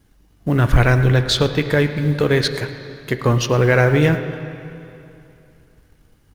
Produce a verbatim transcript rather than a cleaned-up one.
Una farándula exótica y pintoresca que con su algarabía